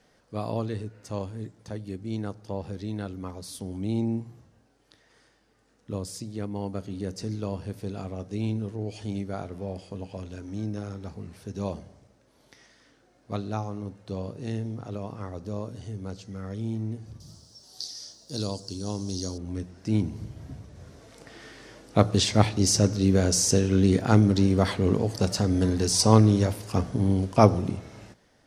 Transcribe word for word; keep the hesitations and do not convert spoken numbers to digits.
و آله الطیبین الطاهرین المعصومین لا سیما بقیت الله فی الارضین روحی و ارواح العالمین له الفدا و اللعن الدائم علی اعدائهم اجمعین الی قیام یوم الدین. رب اشرح لی صدری و یسر لی امری واحلل عقدة من لسانی یفقهوا قولی.